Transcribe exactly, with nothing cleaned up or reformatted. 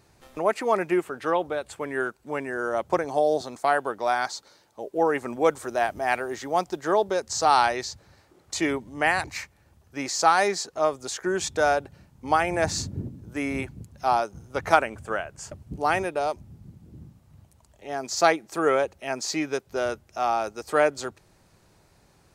And what you want to do for drill bits when you're, when you're uh, putting holes in fiberglass, or even wood for that matter, is you want the drill bit size to match the size of the screw stud minus the, uh, the cutting threads. Line it up and sight through it and see that the, uh, the threads are